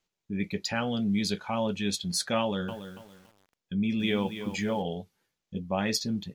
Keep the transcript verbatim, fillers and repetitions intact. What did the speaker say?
the Catalan musicologist and scholar Emilio Pujol advised him to